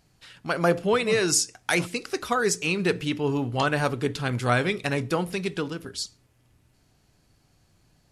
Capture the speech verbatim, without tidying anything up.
My my point is, I think the car is aimed at people who want to have a good time driving, and I don't think it delivers.